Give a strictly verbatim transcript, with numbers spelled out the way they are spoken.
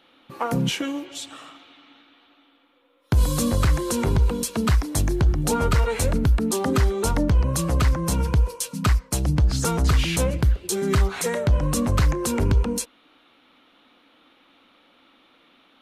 I'll choose. What about a hit on the low? Start to shake with your head.